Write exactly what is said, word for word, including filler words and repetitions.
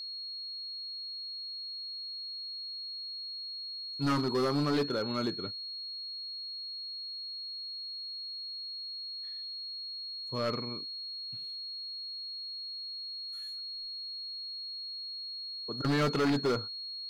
No, mejor dame una letra, dame una letra. Far, dame otra letra.